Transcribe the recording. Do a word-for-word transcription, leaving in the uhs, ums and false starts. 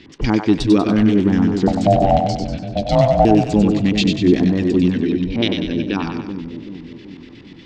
characters who are only around for a few days, really form a connection to, and therefore you don't really care that they die.